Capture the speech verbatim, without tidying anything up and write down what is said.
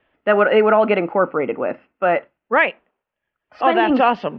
that would it would all get incorporated with. But right. Spending, oh, that's awesome.